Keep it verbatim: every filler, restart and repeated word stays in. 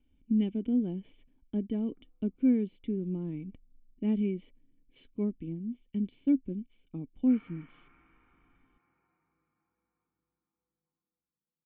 Nevertheless, a doubt occurs to the mind, that is, scorpions and serpents are poisonous.